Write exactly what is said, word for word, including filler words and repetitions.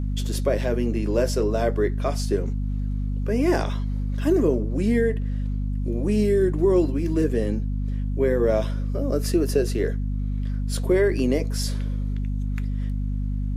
despite having the less elaborate costume. But yeah, kind of a weird, weird world we live in where, uh, well, let's see what it says here. Square Enix